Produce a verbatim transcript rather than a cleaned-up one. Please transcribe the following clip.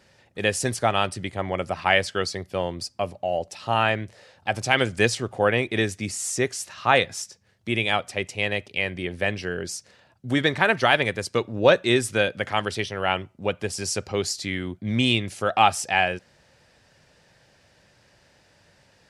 It has since gone on to become one of the highest grossing films of all time. At the time of this recording, it is the sixth highest, beating out Titanic and The Avengers. We've been kind of driving at this, but what is the, the conversation around what this is supposed to mean for us as...